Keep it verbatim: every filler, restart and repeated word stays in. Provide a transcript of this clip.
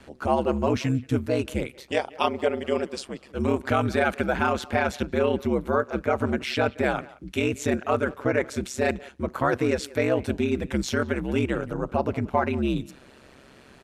We'll call it a motion to vacate. Yeah, I'm going to be doing it this week. The move comes after the House passed a bill to avert a government shutdown. Gaetz and other critics have said McCarthy has failed to be the conservative leader the Republican Party needs.